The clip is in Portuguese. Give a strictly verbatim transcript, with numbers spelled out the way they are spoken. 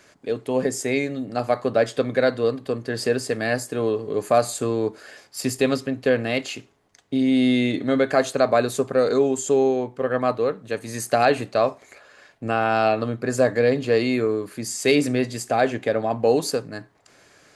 Eu tô recém na faculdade, tô me graduando, tô no terceiro semestre, eu, eu faço sistemas para internet e o meu mercado de trabalho, eu sou, pro- eu sou programador, já fiz estágio e tal, na, numa empresa grande aí, eu fiz seis meses de estágio, que era uma bolsa, né?